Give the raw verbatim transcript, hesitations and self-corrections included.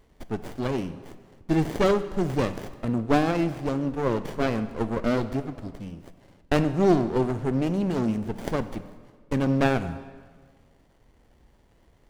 but slave, did a self-possessed and wise young girl triumph over all difficulties and rule over her many millions of subjects in a manner